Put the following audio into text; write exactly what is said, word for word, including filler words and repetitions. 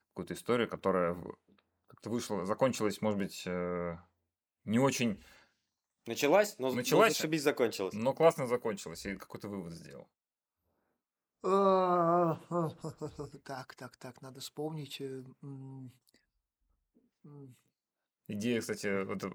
какую-то историю, которая как-то вышла, закончилась, может быть, не очень... Началась, но, Началась, но зашибись закончилась. Но классно закончилась, и какой-то вывод сделал. Так, так, так, надо вспомнить. Идея, кстати, вот